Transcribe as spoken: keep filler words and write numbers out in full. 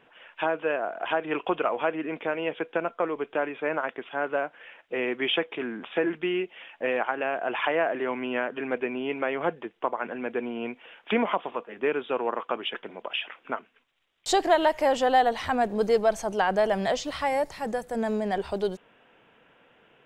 هذا هذه القدرة أو هذه الإمكانية في التنقل، وبالتالي سينعكس هذا بشكل سلبي على الحياة اليومية للمدنيين، ما يهدد طبعا المدنيين في محافظتي دير الزور والرقة بشكل مباشر. نعم. شكرا لك جلال الحمد، مدير مرصد العدالة من أجل الحياة، حدثنا من الحدود.